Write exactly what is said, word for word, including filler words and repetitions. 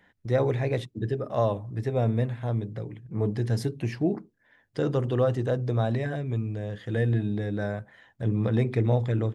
دي اول حاجه، عشان بتبقى اه بتبقى منحه من الدوله مدتها ست شهور. تقدر دلوقتي تقدم عليها من خلال ال- ال- الم- لينك الموقع اللي هو